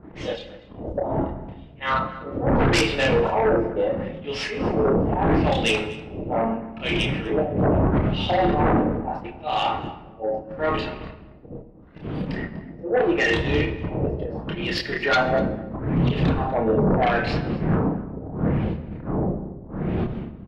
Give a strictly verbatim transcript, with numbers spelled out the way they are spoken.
Now, the reason that requires it, you'll see the word tax holding um, a usually hold on to a plastic bar or frozen. So what you got to do is just get your screwdriver, just come on the parts.